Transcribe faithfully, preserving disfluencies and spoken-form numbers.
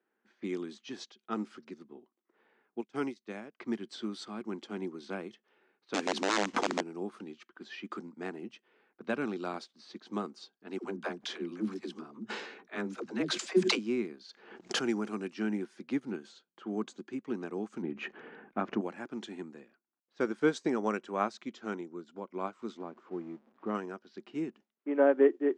feel is just unforgivable. Well, Tony's dad committed suicide when Tony was eight, so his mum put him in an orphanage because she couldn't manage, but that only lasted six months, and he went back to live with his mum. And for the next fifty years, Tony went on a journey of forgiveness towards the people in that orphanage after what happened to him there. So the first thing I wanted to ask you, Tony, was what life was like for you growing up as a kid. You know, the, the,